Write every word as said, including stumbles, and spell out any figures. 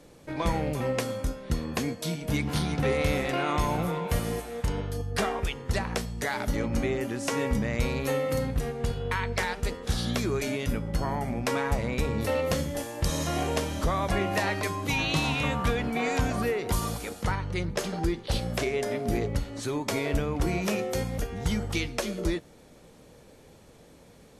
And keep you keeping on. Call me doc, I'm your medicine man. I got the cure in the palm of my hand. Call me Doctor Feel Good Music. If I can do it, you can do it. So can we. You can do it.